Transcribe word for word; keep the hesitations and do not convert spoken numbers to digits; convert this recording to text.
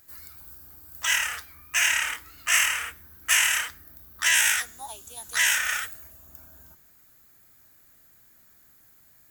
No hay día de